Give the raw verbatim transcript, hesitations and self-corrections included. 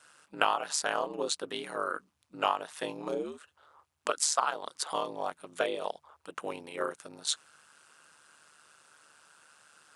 Not a sound was to be heard, not a thing moved, but silence hung like a veil between the earth and the sky.